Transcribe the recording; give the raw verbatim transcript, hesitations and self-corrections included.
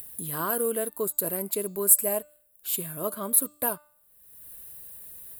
ह्या रोलर कोस्टरांचेर बसल्यार शेळो घाम सुट्टा.